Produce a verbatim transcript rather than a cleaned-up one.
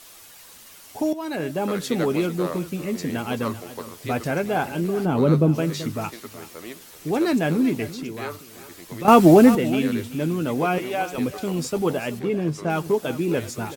Kowa na da damar cin moriyar dokokin 'yancin ɗan adam ba tare da an nuna wani bambanci ba. Wannan na nuni da cewa babu wani dalili na nuna wariya ga mutum saboda addininsa ko ƙabilarsa.